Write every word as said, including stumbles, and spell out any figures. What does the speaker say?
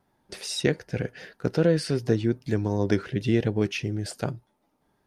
в секторы, которые создают для молодых людей рабочие места.